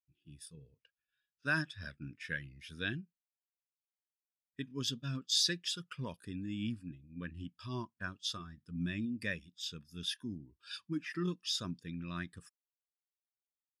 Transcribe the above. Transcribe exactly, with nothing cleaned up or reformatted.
he thought. That hadn't changed then. It was about six o'clock in the evening when he parked outside the main gates of the school, which looked something like a